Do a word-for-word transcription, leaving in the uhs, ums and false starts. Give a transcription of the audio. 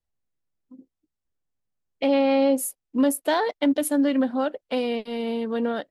Es, me está empezando a ir mejor. Eh, bueno,